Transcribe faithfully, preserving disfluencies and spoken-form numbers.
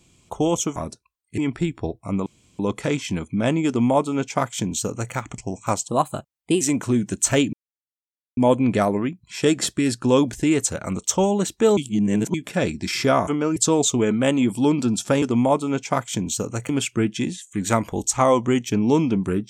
court of Indian people, and the location of many of the modern attractions that the capital has to offer. These include the Tate Modern Gallery, Shakespeare's Globe Theatre, and the tallest building in the U K, the Shard. It's also where many of London's famous modern attractions that the famous bridges, for example Tower Bridge and London Bridge,